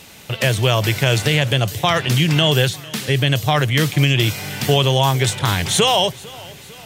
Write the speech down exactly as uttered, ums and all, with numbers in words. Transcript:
as well, because they have been a part, and you know this, they've been a part of your community for the longest time. So